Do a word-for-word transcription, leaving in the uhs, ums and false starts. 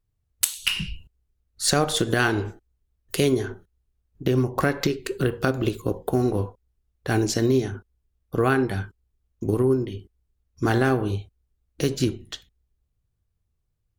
South Sudan, Kenya, Democratic Republic of Congo, Tanzania, Rwanda, Burundi, Malawi, Egypt.